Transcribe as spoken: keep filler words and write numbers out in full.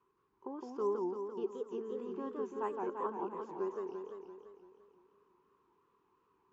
Also, it's illegal to cycle on the expressway.